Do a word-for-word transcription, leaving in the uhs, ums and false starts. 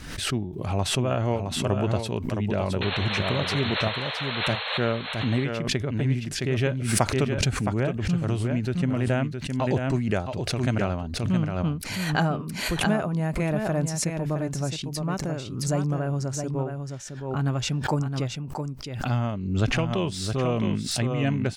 jsou hlasového, hlasového robota, co odpovídá, nebo toho čekovacího robota, tak, tak největší překvapení vždycky je, že faktor dobře funguje, rozumí to těm lidem a odpovídá to celkem relevantně. Pojďme o nějaké referenci se pobavit vaší. Co máte zajímavého za sebou a na vašem kontě? Začal to s I B M, kde